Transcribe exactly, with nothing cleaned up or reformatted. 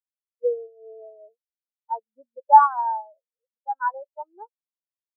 هتجيب بتاع بتاع معلقة سمنة